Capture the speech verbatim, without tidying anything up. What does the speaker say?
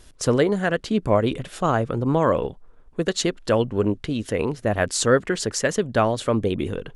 Selena had a tea party at five on the morrow with the chipped old wooden tea things that had served her successive dolls from babyhood.